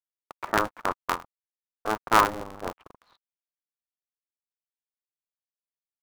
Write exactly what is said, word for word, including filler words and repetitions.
Italian legends.